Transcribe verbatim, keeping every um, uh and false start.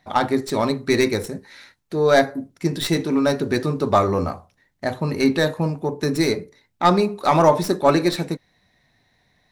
আগের চেয়ে অনেক বেড়ে গেছে। তো এক- কিন্তু সেই তুলনায় তো বেতন তো বাড়লো না। এখন এইটা এখন করতে যে আমি আমার অফিসের কলিগের সাথে